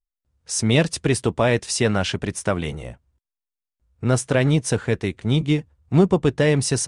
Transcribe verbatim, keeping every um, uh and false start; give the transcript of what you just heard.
Смерть приступает все наши представления. На страницах этой книги мы попытаемся